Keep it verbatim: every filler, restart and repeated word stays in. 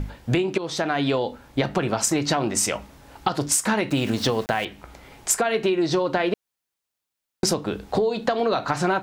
勉強した内容やっぱり忘れちゃうんですよ。あと疲れている状態疲れている状態で不足、こういったものが重なって